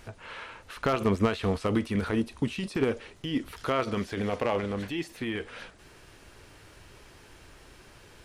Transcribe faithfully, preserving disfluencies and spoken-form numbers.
В каждом значимом событии находить учителя и в каждом целенаправленном действии